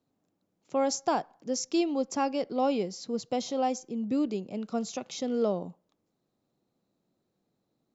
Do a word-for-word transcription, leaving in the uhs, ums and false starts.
for a start the scheme will target lawyers who specialise in building and construction law